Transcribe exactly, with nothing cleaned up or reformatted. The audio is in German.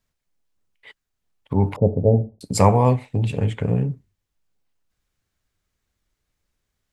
Du Präferenz sauer finde ich eigentlich geil.